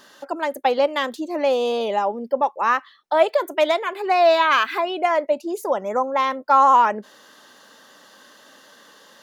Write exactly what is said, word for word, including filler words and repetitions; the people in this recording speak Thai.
กำลังจะไปเล่นน้ำที่ทะเลแล้วมันก็บอกว่าเอ้ยก่อนจะไปเล่นน้ำทะเลอ่ะให้เดินไปที่สวนในโรงแรมก่อน